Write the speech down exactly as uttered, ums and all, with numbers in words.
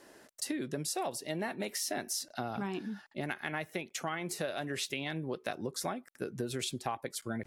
too themselves. And that makes sense. Uh, right. And, and I think trying to understand what that looks like, th- those are some topics we're going to